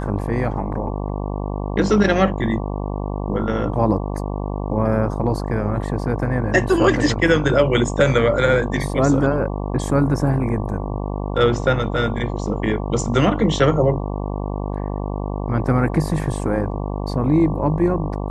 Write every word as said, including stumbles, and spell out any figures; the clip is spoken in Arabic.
خلفية حمراء. يا اسطى دنمارك دي ولا؟ غلط. وخلاص كده مالكش أسئلة تانية لأن انت ما السؤال ده قلتش كان. كده من الاول، استنى بقى، لا اديني السؤال فرصه. ده السؤال ده سهل جدا. طب استنى استنى اديني فرصه اخيره، بس الدنمارك مش شبهها برضه. ما انت مركزتش في السؤال. صليب أبيض